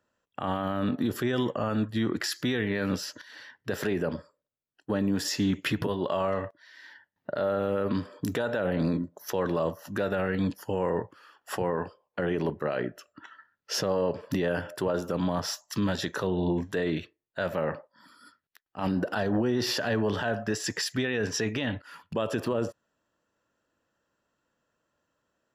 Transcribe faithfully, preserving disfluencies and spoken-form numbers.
and you feel and you experience the freedom when you see people are um, gathering for love, gathering for for a real bride. So yeah, it was the most magical day ever. And I wish I will have this experience again, but it was